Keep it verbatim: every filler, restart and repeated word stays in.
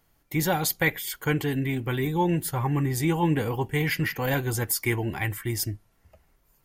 Dieser Aspekt könnte in die Überlegungen zur Harmonisierung der europäischen Steuergesetzgebung einfließen.